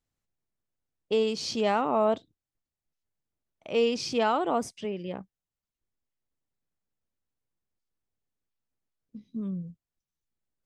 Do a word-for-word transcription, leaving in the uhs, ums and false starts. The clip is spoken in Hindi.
एशिया और एशिया और ऑस्ट्रेलिया। हम्म।